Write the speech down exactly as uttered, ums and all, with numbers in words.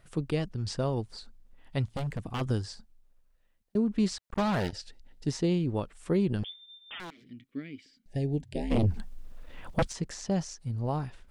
forget themselves and think of others. They would be surprised to see what freedom and grace they would gain, what success in life